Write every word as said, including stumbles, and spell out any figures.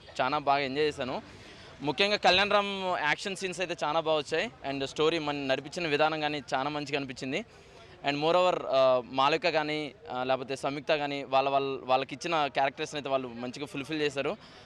చాలా బాగా ఎంజాయ్ చేశాను. ముఖ్యంగా కళ్యాణ్ రామ్ యాక్షన్ సీన్స్ అయితే చాలా బాగా వచ్చాయి. అండ్ స్టోరీ మన నడిపించిన విధానం కానీ చాలా మంచిగా అనిపించింది. అండ్ మోర్ ఓవర్ మాళవిక కానీ లేకపోతే సంయుక్త కానీ వాళ్ళ వాళ్ళ వాళ్ళకి ఇచ్చిన క్యారెక్టర్స్ని అయితే వాళ్ళు మంచిగా ఫుల్ఫిల్ చేశారు.